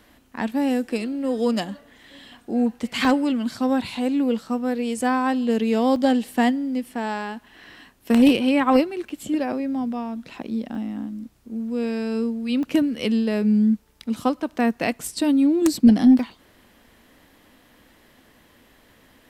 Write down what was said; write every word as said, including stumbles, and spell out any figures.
عارفة كأنه غنى، وبتتحول من خبر حلو لخبر يزعل، لرياضة، الفن. ف فهي هي عوامل كتير قوي مع بعض الحقيقة يعني. و... ويمكن ال... الخلطة بتاعت اكسترا نيوز من انجح